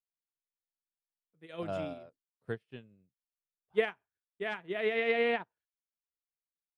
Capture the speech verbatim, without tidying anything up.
The O G. Uh, Christian. Yeah. Yeah, yeah, yeah, yeah, yeah, yeah.